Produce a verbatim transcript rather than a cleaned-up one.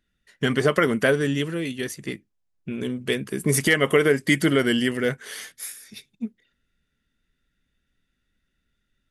Me empezó a preguntar del libro y yo así de, no inventes, ni siquiera me acuerdo del título del libro.